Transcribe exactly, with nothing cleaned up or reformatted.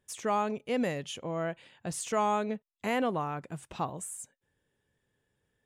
strong image or a strong analog of pulse.